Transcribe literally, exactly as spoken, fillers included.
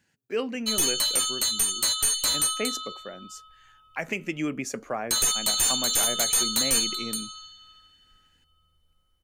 building your list of reviews and Facebook friends. I think that you would be surprised to find out how much I've actually made in